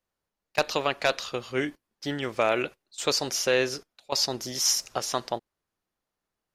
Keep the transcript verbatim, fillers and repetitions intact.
quatre-vingt-quatre rue d'Igneval, soixante-seize, trois cent dix à Saint-André